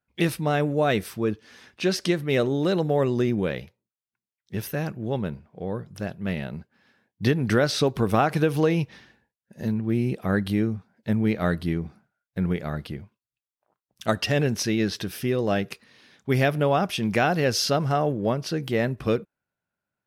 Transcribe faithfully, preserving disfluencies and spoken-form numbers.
If my wife would just give me a little more leeway. If that woman or that man didn't dress so provocatively, and we argue and we argue and we argue. Our tendency is to feel like we have no option. God has somehow once again put